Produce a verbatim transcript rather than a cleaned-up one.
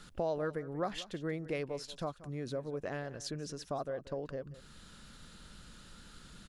Paul Irving rushed to Green Gables to talk the news over with Anne as soon as his father had told him.